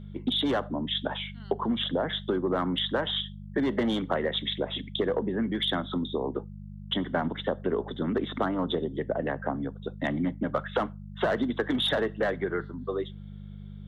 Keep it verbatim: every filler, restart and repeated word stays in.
işi yapmamışlar. Hmm. Okumuşlar, duygulanmışlar ve bir deneyim paylaşmışlar. Bir kere o bizim büyük şansımız oldu. Çünkü ben bu kitapları okuduğumda İspanyolca ile bile bir alakam yoktu. Yani metne baksam sadece bir takım işaretler görürdüm. Dolayısıyla